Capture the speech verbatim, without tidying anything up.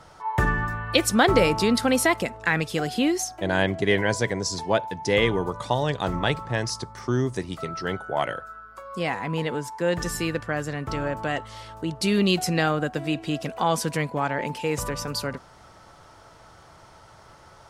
It's Monday, June twenty-second. I'm Akilah Hughes. And I'm Gideon Resnick, and this is What a Day, where we're calling on Mike Pence to prove that he can drink water. Yeah, I mean, it was good to see the president do it, but we do need to know that the V P can also drink water in case there's some sort of...